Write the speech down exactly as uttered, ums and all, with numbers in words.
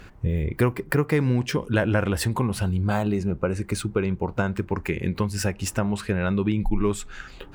Eh, creo que, creo que hay mucho. La, la relación con los animales me parece que es súper importante porque entonces aquí estamos generando vínculos